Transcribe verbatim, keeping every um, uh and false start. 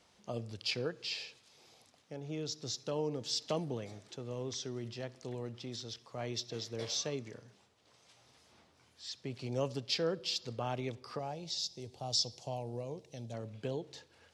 of the church, and he is the stone of stumbling to those who reject the Lord Jesus Christ as their Savior. Speaking of the church, the body of Christ, the Apostle Paul wrote, and are built